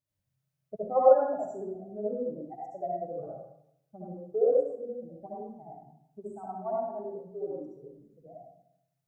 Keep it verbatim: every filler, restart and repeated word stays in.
The problem has seen a moving exponential growth from the first group in twenty ten to some one hundred forty students today.